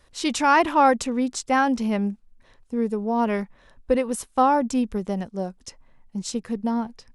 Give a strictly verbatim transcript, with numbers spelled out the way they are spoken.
She tried hard to reach down to him through the water, but it was far deeper than it looked, and she could not.